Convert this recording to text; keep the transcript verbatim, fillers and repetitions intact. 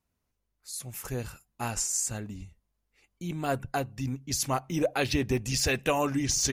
Son frère As-Salih, Imad ad-Din Ismail, âgé de dix-sept ans, lui succède.